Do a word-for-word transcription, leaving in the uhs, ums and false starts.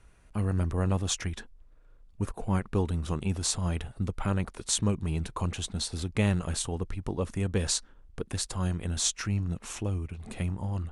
I remember another street, with quiet buildings on either side, and the panic that smote me into consciousness as again I saw the people of the abyss, but this time in a stream that flowed and came on.